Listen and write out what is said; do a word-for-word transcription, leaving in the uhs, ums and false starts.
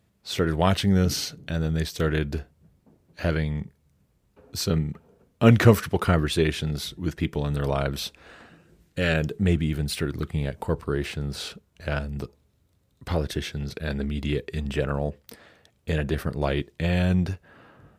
started watching this, and then they started having some uncomfortable conversations with people in their lives, and maybe even started looking at corporations and politicians and the media in general in a different light. And